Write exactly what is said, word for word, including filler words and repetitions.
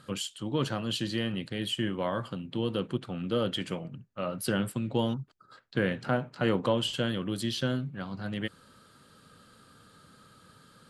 有足够长的时间，你可以去玩很多的不同的这种呃自然风光。对，它，它有高山，有落基山，然后它那边。